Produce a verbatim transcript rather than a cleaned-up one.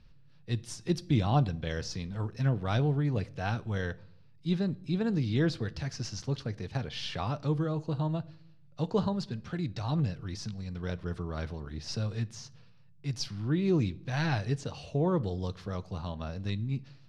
It's it's beyond embarrassing. In a rivalry like that, where even even in the years where Texas has looked like they've had a shot over Oklahoma, Oklahoma's been pretty dominant recently in the Red River rivalry. So it's it's really bad. It's a horrible look for Oklahoma, and they need